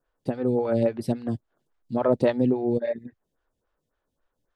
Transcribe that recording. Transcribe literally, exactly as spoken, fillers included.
تعمله آه، بسمنة، مرة تعمله